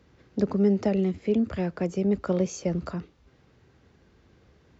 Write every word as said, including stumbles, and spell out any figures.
документальный фильм про академика лысенко